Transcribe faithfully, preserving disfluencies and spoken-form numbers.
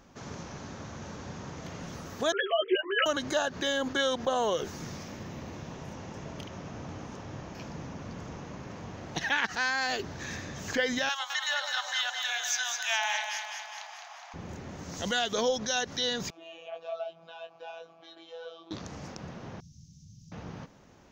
When they gonna get me on the goddamn billboard? Crazy, y'all have a video gonna be up there soon, guys. I'm gonna have the whole goddamn. I got like nine thousand videos.